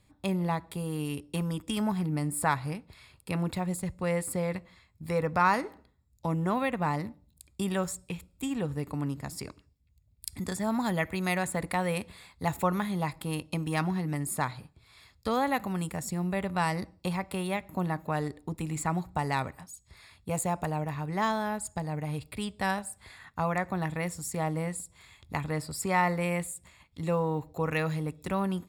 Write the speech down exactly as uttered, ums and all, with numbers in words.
en la que emitimos el mensaje, que muchas veces puede ser verbal o no verbal, y los estilos de comunicación. Entonces vamos a hablar primero acerca de las formas en las que enviamos el mensaje. Toda la comunicación verbal es aquella con la cual utilizamos palabras, ya sea palabras habladas, palabras escritas. Ahora con las redes sociales, las redes sociales, los correos electrónicos,